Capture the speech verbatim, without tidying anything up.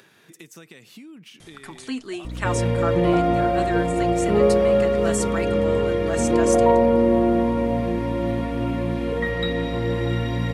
It's like a huge... Uh, completely calcium carbonate. There are other things in it to make it less breakable and less dusty.